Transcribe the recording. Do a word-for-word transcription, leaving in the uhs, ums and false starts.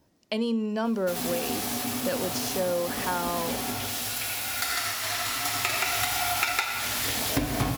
any number of ways that would show how